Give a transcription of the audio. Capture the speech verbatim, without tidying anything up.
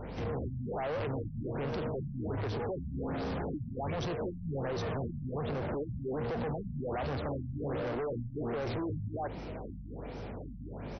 Entonces, porque vamos a una discusión, vamos a un poco más y hablamos con el